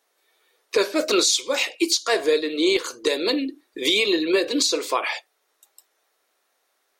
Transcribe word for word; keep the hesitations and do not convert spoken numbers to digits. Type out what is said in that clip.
Tafat n ṣṣbeḥ i ttqabalen yixeddamen d yinelmaden s lferḥ.